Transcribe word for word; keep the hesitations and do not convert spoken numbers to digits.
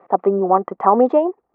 Something you want to tell me, Jane?